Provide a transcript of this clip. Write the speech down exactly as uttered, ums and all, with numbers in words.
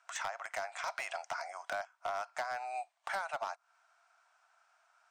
ใช้บริการค้าปลีกต่างๆอยู่แต่การแพร่ระบาด